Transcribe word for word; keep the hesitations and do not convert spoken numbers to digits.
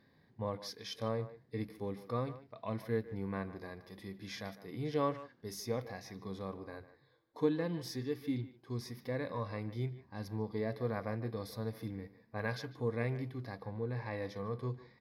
مارکس اشتاین، اریک ولفگانگ و آلفرد نیومن بودند که توی پیشرفت این ژانر بسیار تاثیرگذار بودند. کلاً موسیقی فیلم توصیفگر آهنگین از موقعیت و روند داستان فیلمه و نقش پررنگی تو تکامل هیجانات و